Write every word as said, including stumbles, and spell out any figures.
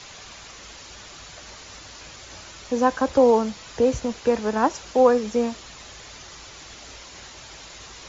закатун песня в первый раз в поезде.